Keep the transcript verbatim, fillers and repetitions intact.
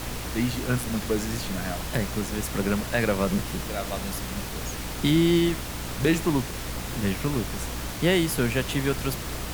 Desde antes do Muito Buzz existir, na real. É, inclusive esse programa é gravado aqui. Gravado nesse Muito Buzz. E... Beijo pro Lucas. Beijo pro Lucas. E é isso, eu já tive outros